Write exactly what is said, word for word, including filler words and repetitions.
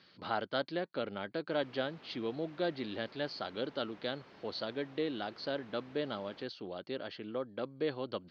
भारतांतल्या कर्नाटक राज्यांत शिवमोग्गा जिल्ह्यांतल्या सागर तालुक्यांत होसागड्डे लागसार डब्बे नांवाचे सुवातेर आशिल्लो डब्बे हो धबधबो.